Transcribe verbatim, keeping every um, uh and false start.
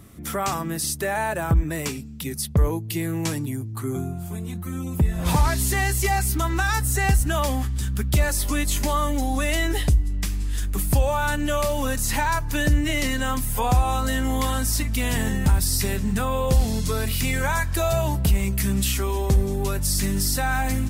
Promise that I make gets broken when you groove. When you groove, yeah. Heart says yes, my mind says no, but guess which one will win? Before I know what's happening, I'm falling once again. I said no, but here I go. Can't control what's inside.